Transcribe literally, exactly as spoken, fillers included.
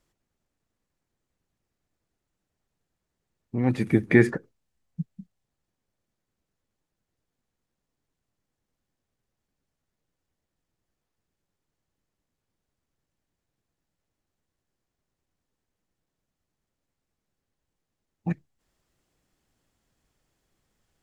No manches, ¿qué, qué es?